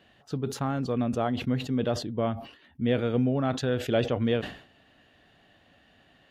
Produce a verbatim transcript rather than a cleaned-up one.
zu bezahlen, sondern sagen, ich möchte mir das über mehrere Monate, vielleicht auch mehrere